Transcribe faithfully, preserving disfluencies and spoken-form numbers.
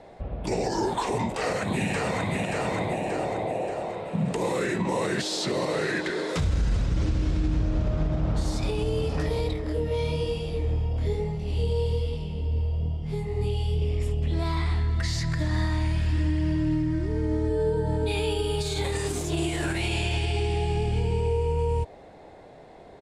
Our companion by my side. Sacred grave beneath black sky. Nation's fury.